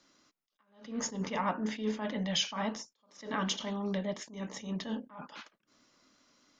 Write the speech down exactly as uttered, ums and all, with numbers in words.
Allerdings nimmt die Artenvielfalt in der Schweiz trotz den Anstrengungen der letzten Jahrzehnte ab.